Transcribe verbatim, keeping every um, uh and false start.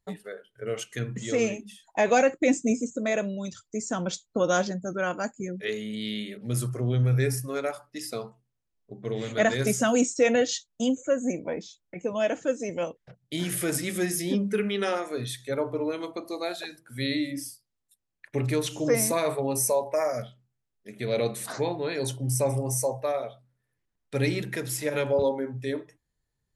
Era os campeões. Sim, agora que penso nisso, isso também era muito repetição, mas toda a gente adorava aquilo. E... Mas o problema desse não era a repetição. O problema era desse... repetição e cenas infazíveis. Aquilo não era fazível. Infazíveis e intermináveis, que era o problema para toda a gente que vê isso. Porque eles começavam Sim. a saltar. Aquilo era o de futebol, não é? Eles começavam a saltar para ir cabecear a bola ao mesmo tempo.